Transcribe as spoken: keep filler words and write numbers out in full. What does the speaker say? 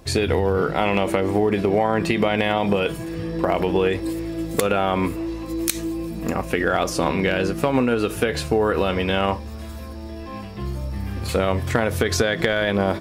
it, or I don't know if I've avoided the warranty by now, but probably. But um, I'll figure out something, guys. If someone knows a fix for it, let me know. So I'm trying to fix that guy, and uh,